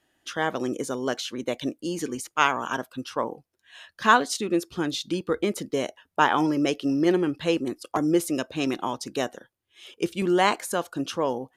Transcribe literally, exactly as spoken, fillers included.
traveling is a luxury that can easily spiral out of control. College students plunge deeper into debt by only making minimum payments or missing a payment altogether. If you lack self-control,